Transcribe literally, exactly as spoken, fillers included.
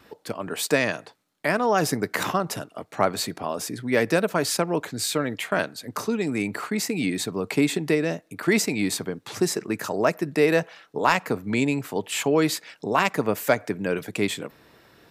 to understand. Analyzing the content of privacy policies, we identify several concerning trends, including the increasing use of location data, increasing use of implicitly collected data, lack of meaningful choice, lack of effective notification of